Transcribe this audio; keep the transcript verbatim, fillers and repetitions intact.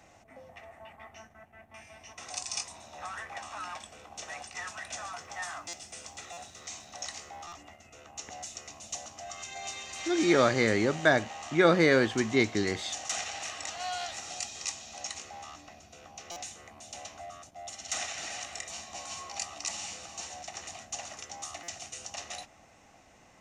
Look at your hair. Your back. Your hair is ridiculous.